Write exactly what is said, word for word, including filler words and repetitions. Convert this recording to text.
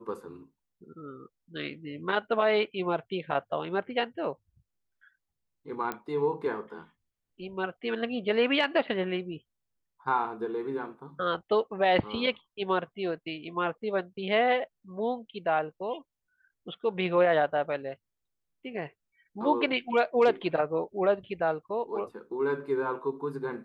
पसंद। हाँ, नहीं नहीं, मैं तो भाई इमरती खाता हूँ। इमरती जानते हो? इमारती वो क्या होता है? इमरती मतलब कि जलेबी जानते हो? अच्छा, जलेबी। हाँ जलेबी जानता हूँ। हाँ, तो वैसी एक हाँ। इमरती होती है। इमरती बनती है मूंग की दाल को, उसको भिगोया जाता है पहले। ठीक है। मूंग की और नहीं, उड़, उड़द की दाल को, उड़द की दाल को वो उड़, अच्छा, उड़द की दाल को कुछ घंटे